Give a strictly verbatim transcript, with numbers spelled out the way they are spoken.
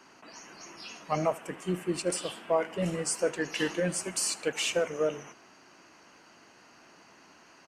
One of the key features of parquet is that it retains its texture well.